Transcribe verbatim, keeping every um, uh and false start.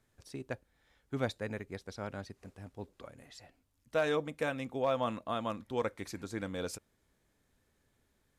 Siitä hyvästä energiasta saadaan sitten tähän polttoaineeseen. Tämä ei ole mikään niin kuin aivan, aivan tuore keksintö siinä mielessä.